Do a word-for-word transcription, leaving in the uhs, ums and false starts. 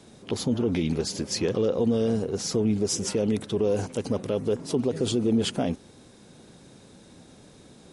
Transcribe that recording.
To są drogie inwestycje, ale one są inwestycjami, które tak naprawdę są dla każdego mieszkańca.